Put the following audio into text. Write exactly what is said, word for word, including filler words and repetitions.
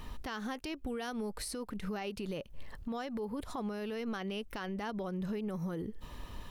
তাহাঁতে পূৰা মুখ চুখ ধুৱাই দিলে। মই বহুত সময়লৈ মানে কান্দা বন্ধই নহ'ল।